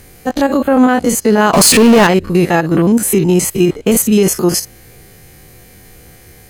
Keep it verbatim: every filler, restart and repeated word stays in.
यात्राको क्रममा त्यसबेला अस्ट्रेलिया आइपुगेका गुरुङ सिडनी स्थित एसबीएसको